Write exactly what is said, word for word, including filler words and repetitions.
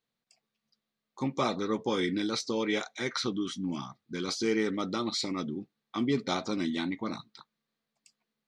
Comparvero poi nella storia "Exodus Noir" della serie Madame Xanadu, ambientata negli anni quaranta.